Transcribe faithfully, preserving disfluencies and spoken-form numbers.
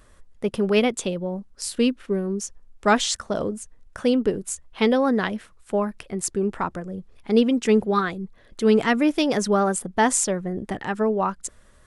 They can wait at table, sweep rooms, brush clothes, clean boots, handle a knife, fork, and spoon properly, and even drink wine, doing everything as well as the best servant that ever walked.